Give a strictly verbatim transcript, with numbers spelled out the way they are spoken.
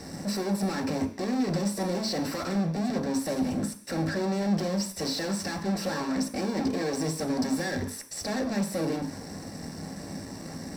Sheets Market, they're your destination for unbeatable savings. From premium gifts to show-stopping flowers and irresistible desserts. Start by saving